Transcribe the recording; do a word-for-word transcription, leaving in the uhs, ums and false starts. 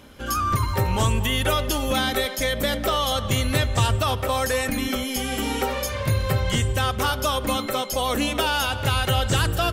मंदिर दुआरे केबे तो दिने पाद पड़ेनी गीता भागवत पढ़िबा